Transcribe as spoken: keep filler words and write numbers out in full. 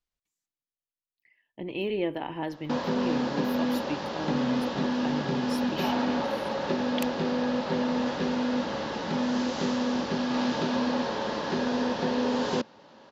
An area that has been cleared will first be colonised by pioneer species.